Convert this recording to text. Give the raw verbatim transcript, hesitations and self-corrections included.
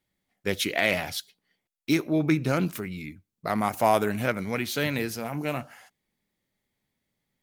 that you ask, it will be done for you by my Father in heaven. What he's saying is, I'm going to,